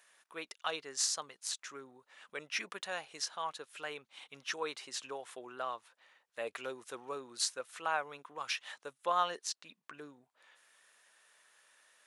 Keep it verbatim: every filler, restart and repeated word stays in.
great Ida's summits drew, when Jupiter, his heart of flame, enjoyed his lawful love. There glow the rose, the flowering rush, the violet's deep blue.